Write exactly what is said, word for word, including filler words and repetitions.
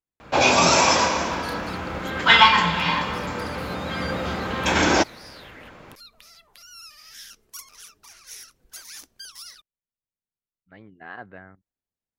올라갑니다. No hay nada.